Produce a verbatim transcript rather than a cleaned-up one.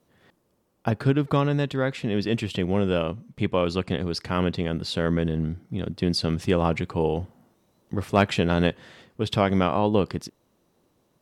I could have gone in that direction. It was interesting. One of the people I was looking at who was commenting on the sermon and, you know, doing some theological reflection on it was talking about, oh, look, it's